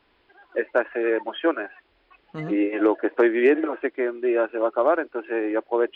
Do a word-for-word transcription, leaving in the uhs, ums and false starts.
estas eh, emociones. Uh-huh. Y lo que estoy viviendo sé que un día se va a acabar, entonces yo aprovecho